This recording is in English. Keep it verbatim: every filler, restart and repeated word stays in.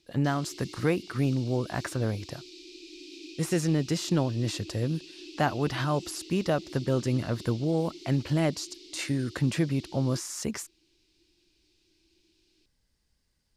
announced the Great Green Wall Accelerator. This is an additional initiative that would help speed up the building of the wall and pledged to contribute almost six